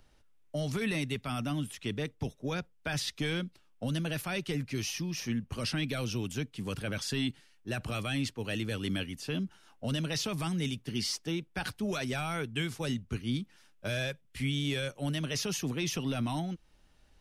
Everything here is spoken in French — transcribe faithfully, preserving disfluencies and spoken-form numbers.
on veut l'indépendance du Québec. Pourquoi? Parce que on aimerait faire quelques sous sur le prochain gazoduc qui va traverser la province pour aller vers les Maritimes. On aimerait ça vendre l'électricité partout ailleurs, deux fois le prix. Euh, puis, euh, on aimerait ça s'ouvrir sur le monde.